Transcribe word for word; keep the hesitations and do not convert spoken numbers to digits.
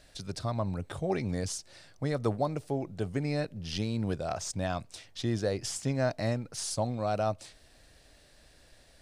At the time I'm recording this, we have the wonderful Davinia Jean with us. Now, she's a singer and songwriter.